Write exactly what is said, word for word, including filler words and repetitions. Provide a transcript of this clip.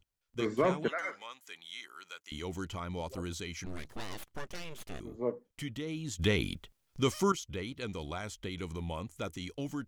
The calendar month and year that the overtime authorization request pertains to. Today's date. The first date and the last date of the month that the overtime